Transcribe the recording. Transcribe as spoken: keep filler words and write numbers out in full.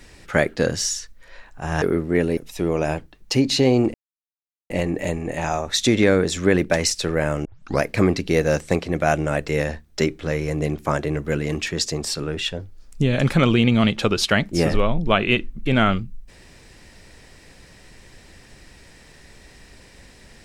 practice. Uh, we really, through all our teaching, and, and our studio is really based around like coming together, thinking about an idea deeply, and then finding a really interesting solution. Yeah, and kind of leaning on each other's strengths yeah. as well. Like, it, you know...